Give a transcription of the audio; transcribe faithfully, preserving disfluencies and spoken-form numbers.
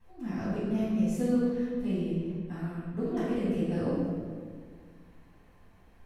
Mà ở Việt Nam ngày xưa thì, ờ, đúng là cái điều kiện ở Úc